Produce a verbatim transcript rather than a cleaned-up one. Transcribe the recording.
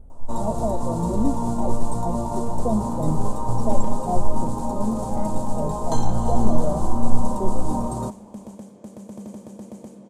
However, many types of suspension, such as the swing axle, have similar systems.